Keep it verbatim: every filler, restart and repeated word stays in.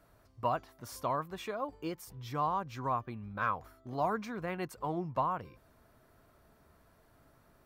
But the star of the show? Its jaw-dropping mouth, larger than its own body.